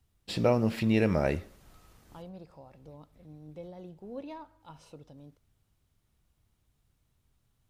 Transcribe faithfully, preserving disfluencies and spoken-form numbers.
Sembrava non finire mai. Ah, io mi ricordo, mm, della Liguria assolutamente